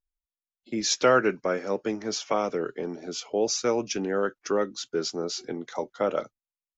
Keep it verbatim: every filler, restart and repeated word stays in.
He started by helping his father in his wholesale generic drugs business in Calcutta.